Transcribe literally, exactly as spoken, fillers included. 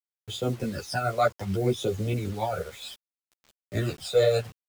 something that sounded like the voice of many waters. And it said,